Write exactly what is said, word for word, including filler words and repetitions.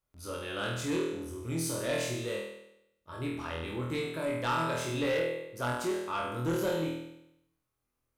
जनेलांचेर अजुनूय सरे आशिल्ले आनी भायले वटेन कांय डाग आशिल्ले जांचेर आडनदर जाल्ली.